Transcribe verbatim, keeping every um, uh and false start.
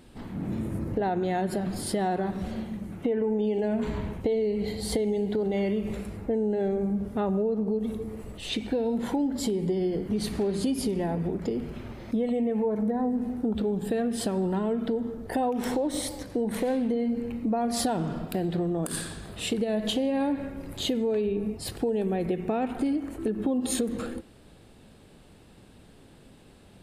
La amiaza, seara, pe lumină, pe semi-întuneric, în amurguri și că în funcție de dispozițiile avute, ele ne vorbeau într-un fel sau în altul, că au fost un fel de balsam pentru noi. Și de aceea, ce voi spune mai departe, îl pun sub